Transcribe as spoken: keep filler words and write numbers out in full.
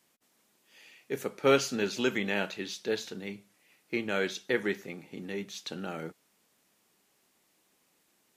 If a person is living out his destiny, he knows everything he needs to know.